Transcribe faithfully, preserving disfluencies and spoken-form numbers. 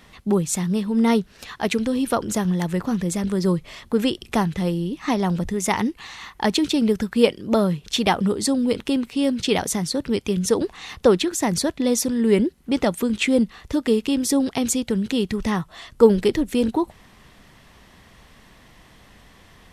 buổi sáng ngày hôm nay. À, chúng tôi hy vọng rằng là với khoảng thời gian vừa rồi, quý vị cảm thấy hài lòng và thư giãn. À, chương trình được thực hiện bởi chỉ đạo nội dung Nguyễn Kim Khiêm, chỉ đạo sản xuất Nguyễn Tiến Dũng, tổ chức sản xuất Lê Xuân Luyến, biên tập Vương Chuyên, thư ký Kim Dung, em xê Tuấn Kỳ, Thu Thảo cùng kỹ thuật viên Quốc